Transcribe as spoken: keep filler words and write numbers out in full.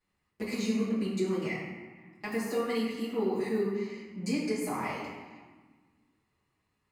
because you wouldn't be doing it. And for so many people who did decide